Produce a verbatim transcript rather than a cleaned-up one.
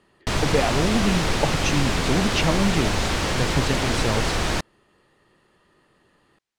about all the opportunities, all the challenges that present themselves